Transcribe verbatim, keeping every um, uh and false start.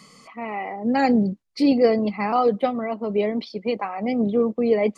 嗨，那你这个你还要专门儿和别人匹配答案，那你就是故意来